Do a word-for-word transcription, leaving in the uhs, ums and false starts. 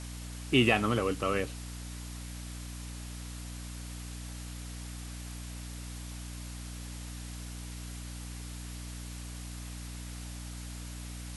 Y ya no me lo he vuelto a ver.